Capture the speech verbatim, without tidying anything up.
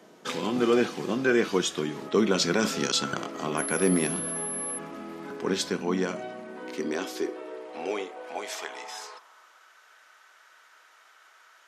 ¿Dónde lo dejo? ¿Dónde dejo esto yo? Doy las gracias a, a la Academia por este Goya que me hace muy, muy feliz.